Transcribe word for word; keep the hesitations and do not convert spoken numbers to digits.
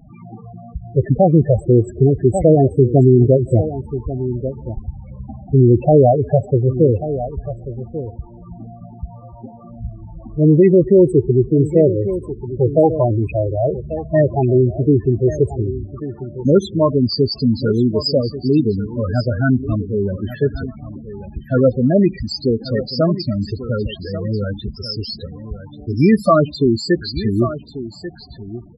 The composing cluster is connected straight onto the dummy injector, and you will carry out the cluster as before. When the diesel fuel system is being serviced, or fault finding carried out, air can be introduced into the system. Most modern systems are either self-bleeding or have a hand pump already fitted. However, many can still take some time to purge the air out of the system. The U five two six two